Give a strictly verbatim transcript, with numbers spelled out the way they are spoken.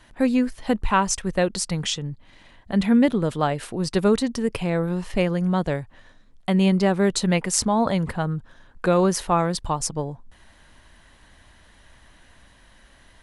Her youth had passed without distinction, and her middle of life was devoted to the care of a failing mother, and the endeavour to make a small income go as far as possible.